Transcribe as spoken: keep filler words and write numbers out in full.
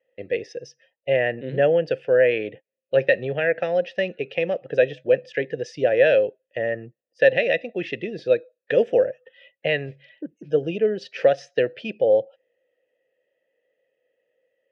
basis. And mm-hmm. no one's afraid, like that new hire college thing, it came up because I just went straight to the C I O and said, hey, I think we should do this. Like, go for it. And the leaders trust their people.